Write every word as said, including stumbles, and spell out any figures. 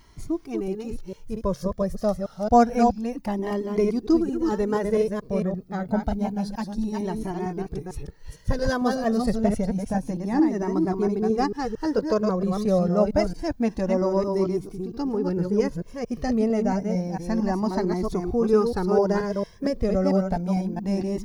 en X y por supuesto por el canal de YouTube, además de por acompañarnos aquí en la sala de prensa. Saludamos a los especialistas del día. Le damos la bienvenida al doctor Mauricio López, meteorólogo del Instituto. Muy buenos días. Y también le da, eh, saludamos al maestro Julio Zamora, meteorólogo también de